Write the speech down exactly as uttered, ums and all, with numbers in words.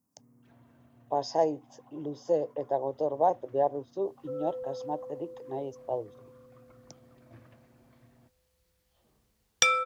Pasahitz luze eta gotor bat behar duzu inork asmatzerik nahi ez baduzu.